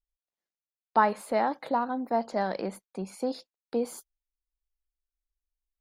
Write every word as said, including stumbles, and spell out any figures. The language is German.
Bei sehr klarem Wetter ist die Sicht bis